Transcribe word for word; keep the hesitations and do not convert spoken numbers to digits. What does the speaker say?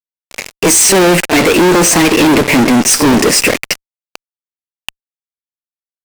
is served by the Ingleside Independent School District.